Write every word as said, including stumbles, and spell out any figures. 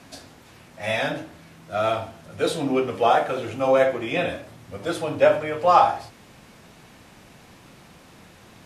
And uh, this one wouldn't apply because there's no equity in it. But this one definitely applies.